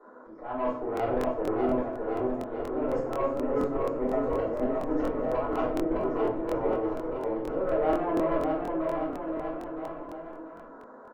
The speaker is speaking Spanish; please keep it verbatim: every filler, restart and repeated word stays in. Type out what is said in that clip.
Mexicanos, cubanos, peruanos, peruanos, Estados Unidos, Estados Unidos,